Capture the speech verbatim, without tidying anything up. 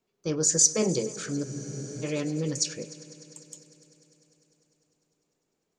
They were suspended from the Bulgarian ministry.